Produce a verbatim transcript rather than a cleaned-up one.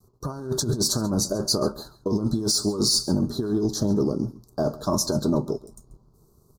Prior to his term as exarch, Olympius was an imperial chamberlain at Constantinople.